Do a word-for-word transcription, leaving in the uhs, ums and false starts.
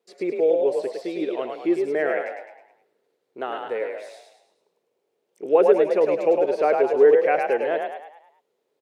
people will succeed on his merit, not theirs. It wasn't until he told the disciples where to cast their net